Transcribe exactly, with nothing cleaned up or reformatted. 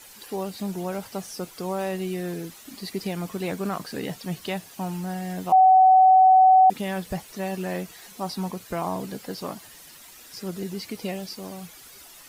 två som går oftast, så då är det ju diskutera med kollegorna också jättemycket om eh, vad du kan göra bättre eller vad som har gått bra och lite så. Så det diskuteras och